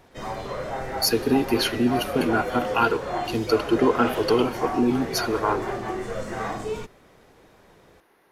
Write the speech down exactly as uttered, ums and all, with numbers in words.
Se cree que su líder fue Lazar Haro, quien torturó al fotógrafo Lenin Salgado.